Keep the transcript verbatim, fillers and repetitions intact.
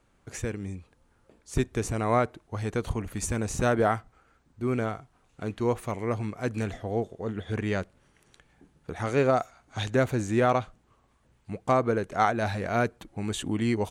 أكثر من ست سنوات وهي تدخل في السنة السابعة دون أن توفر لهم أدنى الحقوق والحريات. في الحقيقة أهداف الزيارة مقابلة أعلى هيئات ومسؤولي